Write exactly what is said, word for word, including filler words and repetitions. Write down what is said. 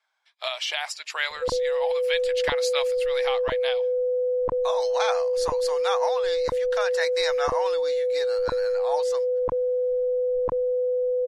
uh, Shasta trailers, you know, all the vintage kind of stuff that's really hot right now. Oh, wow. So so not only, if you contact them, not only will you get a, a, an awesome